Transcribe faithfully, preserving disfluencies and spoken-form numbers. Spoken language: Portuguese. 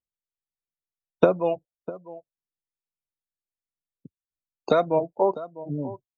Tá bom, tá bom. Tá bom, qual tá bom, qual